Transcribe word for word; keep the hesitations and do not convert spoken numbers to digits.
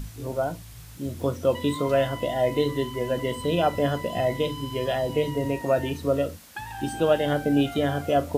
होगा, post office होगा, यहाँ पे एड्रेस दे दीजिएगा। जैसे ही आप यहाँ पे एड्रेस दीजिएगा, एड्रेस देने के बाद इस वाले इसके बाद यहाँ पे नीचे यहाँ पे आपको